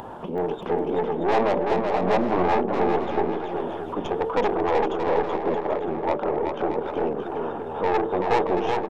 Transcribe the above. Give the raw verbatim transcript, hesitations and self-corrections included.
which is a critical role to relatively walk our way through the scheme. So it's important